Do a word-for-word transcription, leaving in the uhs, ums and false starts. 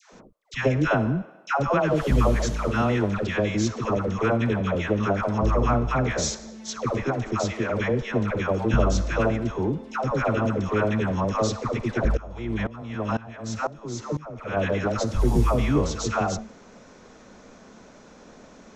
Jahitan atau ada penyebab eksternal yang terjadi setelah benturan dengan bagian belakang motor Marquez, seperti aktivasi airbag yang tergabung dalam setelan itu, atau karena benturan dengan motor seperti kita ketahui memang Yamaha M satu sempat berada di atas tubuh Fabio sesaat